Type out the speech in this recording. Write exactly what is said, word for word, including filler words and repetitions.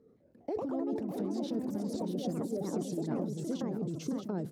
Economic and Financial Crime Solution F C C na organization wey dey chook eye